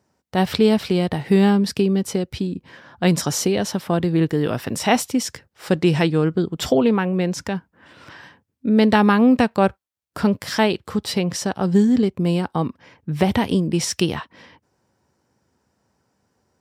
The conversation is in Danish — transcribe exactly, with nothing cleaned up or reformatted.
Der er flere og flere, der hører om skematerapi og interesserer sig for det, hvilket jo er fantastisk, for det har hjulpet utrolig mange mennesker. Men der er mange, der godt konkret kunne tænke sig at vide lidt mere om, hvad der egentlig sker.